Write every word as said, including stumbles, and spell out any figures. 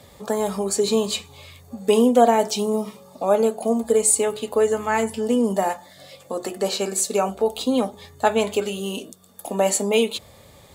Montanha-russa, gente, bem douradinho. Olha como cresceu, que coisa mais linda. Vou ter que deixar ele esfriar um pouquinho. Tá vendo que ele começa meio que